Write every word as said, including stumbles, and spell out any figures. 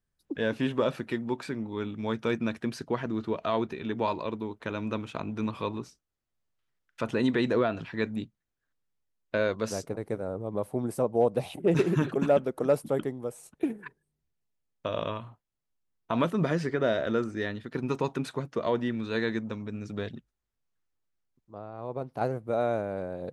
يعني مفيش بقى في الكيك بوكسنج والمواي تاي انك تمسك واحد وتوقعه وتقلبه على الارض والكلام ده مش عندنا خالص. فتلاقيني بعيد قوي عن الحاجات دي. آه ده بس. كده كده م- مفهوم لسبب واضح. كلها كلها سترايكنج بس. آه عامة بحس كده ألذ، يعني فكرة إن أنت تقعد تمسك واحد توقعه دي مزعجة جدا بالنسبة لي. ما هو بقى انت عارف بقى،